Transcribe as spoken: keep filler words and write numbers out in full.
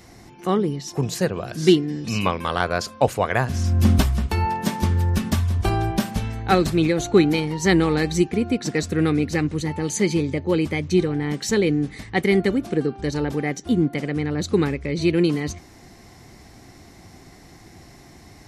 olis, conserves, vins, melmelades o foie gras. Els millors cuiners, enòlegs i crítics gastronòmics han posat el segell de qualitat Girona excel·lent a trenta-vuit productes elaborats íntegrament a les comarques gironines.